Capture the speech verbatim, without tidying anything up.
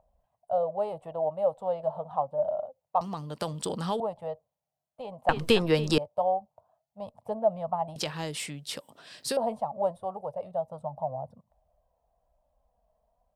呃，我也觉得我没有做一个很好的帮忙的动作，然后我也觉得店长店员也都没真的没有办法理解他的需求，所以我很想问说，如果再遇到这个状况，我要怎么？